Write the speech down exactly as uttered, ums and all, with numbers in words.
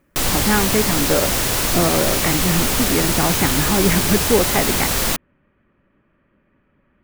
好像非常的呃，感觉很替别人着想，然后也很会做菜的感觉。